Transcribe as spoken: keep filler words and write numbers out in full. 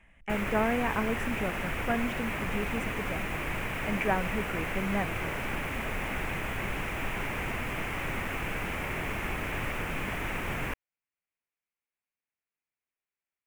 and Daria Alexandrovna plunged into the duties of the day, and drowned her grief in management.